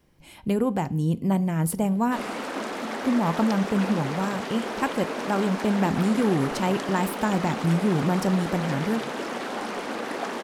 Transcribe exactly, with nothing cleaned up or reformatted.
ในรูปแบบนี้นานๆแสดงว่าคุณหมอกำลังเป็นห่วงว่าเอ๊ะถ้าเกิดเรายังเป็นแบบนี้อยู่ใช้ไลฟ์สไตล์แบบนี้อยู่มันจะมีปัญหาเรื่อง